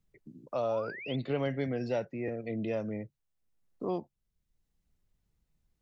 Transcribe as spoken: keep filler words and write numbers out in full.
Increment भी मिल जाती है इंडिया में। तो